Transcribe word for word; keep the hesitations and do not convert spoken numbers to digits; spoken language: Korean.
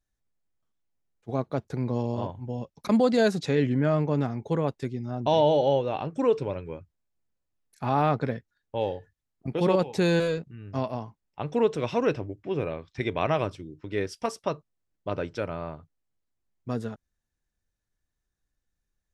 조각 같은 거, 어. 뭐, 캄보디아에서 제일 유명한 거는 앙코르와트긴 한데. 어어어 나 앙코르워트 말한 거야. 아, 그래. 어. 그래서 앙코르와트, 어, 음 어. 앙코르워트가 하루에 다 못 보잖아. 되게 많아가지고 그게 스팟 스팟마다 있잖아. 맞아.